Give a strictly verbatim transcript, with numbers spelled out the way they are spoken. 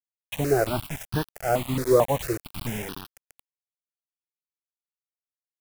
Pertsona arrazistak ahalginduago sentitzen dira.